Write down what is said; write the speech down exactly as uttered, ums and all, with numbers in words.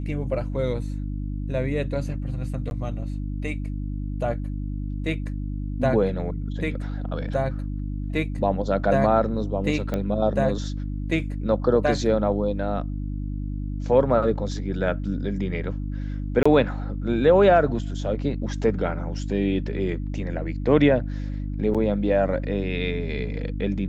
Tiempo para juegos. La vida de todas esas personas está en tus manos. Tic, tac, tic, tac, Bueno, bueno, señor. tic, A ver, tac, tic, vamos a tac, calmarnos, vamos a tic, tac, calmarnos. tic, No creo que tac. sea una buena forma de conseguir la- el dinero. Pero bueno, le voy a dar gusto. Sabe que usted gana, usted eh, tiene la victoria. Le voy a enviar eh, el dinero.